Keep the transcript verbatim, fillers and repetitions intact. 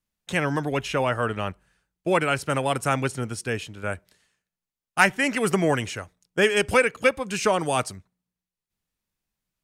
Can't remember what show I heard it on. Boy, did I spend a lot of time listening to this station today. I think it was the morning show. They, they played a clip of Deshaun Watson.